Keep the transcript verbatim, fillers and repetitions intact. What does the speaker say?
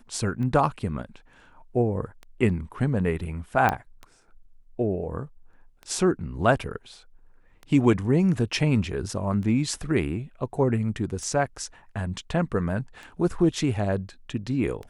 certain document, or incriminating facts, or certain letters. He would ring the changes on these three according to the sex and temperament with which he had to deal.